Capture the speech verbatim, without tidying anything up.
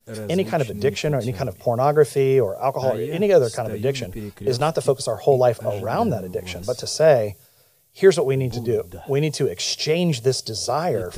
any kind of addiction or any kind of pornography or alcohol or any other kind of addiction is not to focus our whole life around that addiction, but to say, here's what we need to do. We need to exchange this desire